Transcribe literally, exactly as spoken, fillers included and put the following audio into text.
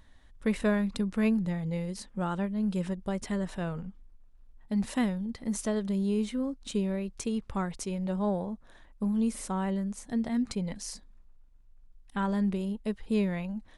preferring to bring their news rather than give it by telephone, and found, instead of the usual cheery tea party in the hall, only silence and emptiness. Allenby, uphearing,